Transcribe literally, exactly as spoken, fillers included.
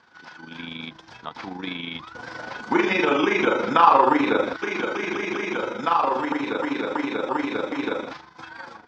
To lead, not to read. We need a leader, not a reader. Leader, leader, leader, not a reader. Reader, reader, reader, reader.